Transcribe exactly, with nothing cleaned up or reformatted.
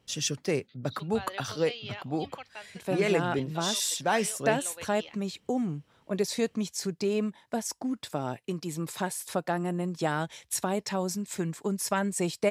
ששותה בקבוק אחרי בקבוק, ילד בן שבע עשרה. Das treibt mich um. Und es führt mich zu dem, was gut war in diesem fast vergangenen Jahr zweitausendfünfundzwanzig.